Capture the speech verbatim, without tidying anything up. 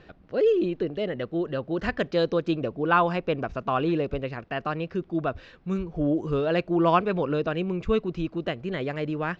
เฮ้ยตื่นเต้นอ่ะเดี๋ยวกูเดี๋ยวกูถ้าเกิดเจอตัวจริงเดี๋ยวกูเล่าให้เป็นแบบสตอรี่เลยเป็นฉากแต่ตอนนี้คือกูแบบมึงหูเหออะไรกูร้อนไปหมดเลยตอนนี้มึงช่วยกูทีกูแต่งที่ไหนยังไงดีวะ